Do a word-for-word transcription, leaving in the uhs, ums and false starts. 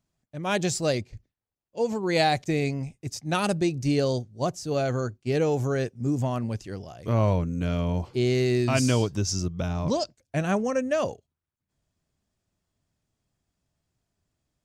Am I just like overreacting? It's not a big deal whatsoever. Get over it. Move on with your life. Oh, no. Is I know what this is about. Look, and I want to know.